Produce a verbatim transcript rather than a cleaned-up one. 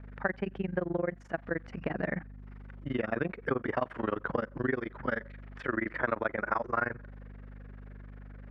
partaking the Lord's Supper together? Yeah, I think it would be helpful real quick, really quick to read kind of like an outline